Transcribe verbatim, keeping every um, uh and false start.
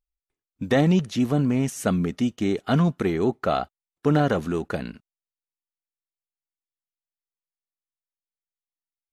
दैनिक जीवन में सम्मिति के अनुप्रयोग का पुनरावलोकन।